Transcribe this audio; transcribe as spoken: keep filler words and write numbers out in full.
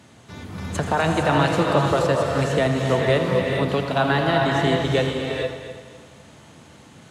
Sekarang kita masuk ke proses pengisian nitrogen. Untuk tekanannya di C tiga